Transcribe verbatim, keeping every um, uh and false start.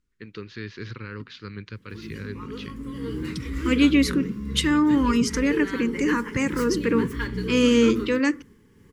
Entonces es raro que solamente apareciera de noche. Oye, yo he escuchado historias referentes a perros, pero eh, yo la